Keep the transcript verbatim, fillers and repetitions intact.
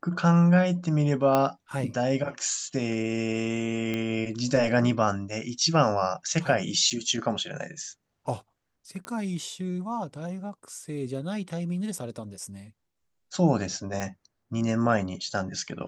く考えてみれば、はい。大学生時代がにばんで、いちばんは世はい。界一周中かもしれないです。あ、世界一周は大学生じゃないタイミングでされたんですね。そうですね。にねんまえにしたんですけど。